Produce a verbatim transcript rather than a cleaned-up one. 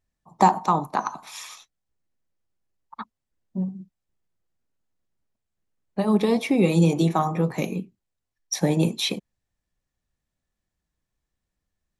大到达。嗯，所以我觉得去远一点的地方就可以存一点钱。